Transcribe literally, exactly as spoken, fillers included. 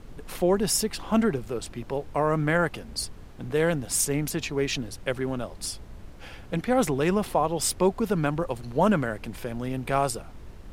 four to six hundred of those people are Americans, and they're in the same situation as everyone else. N P R's Leila Fadel spoke with a member of one American family in Gaza.